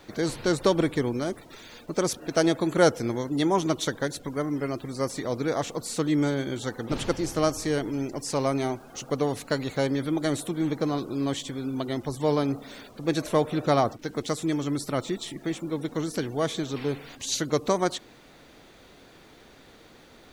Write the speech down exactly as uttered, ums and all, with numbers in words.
I to jest, to jest dobry kierunek. No teraz pytanie o konkrety, no bo nie można czekać z programem renaturyzacji Odry, aż odsolimy rzekę. Na przykład instalacje odsalania, przykładowo w K G H M-ie, wymagają studium wykonalności, wymagają pozwoleń. To będzie trwało kilka lat. Tego czasu nie możemy stracić i powinniśmy go wykorzystać właśnie, żeby przygotować